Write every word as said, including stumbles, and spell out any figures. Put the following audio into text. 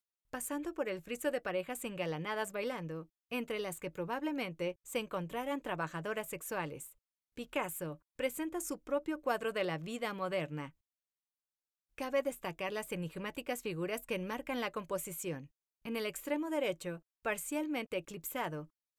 pasando por el friso de parejas engalanadas bailando, entre las que probablemente se encontraran trabajadoras sexuales. Picasso presenta su propio cuadro de la vida moderna. Cabe destacar las enigmáticas figuras que enmarcan la composición. En el extremo derecho, parcialmente eclipsado,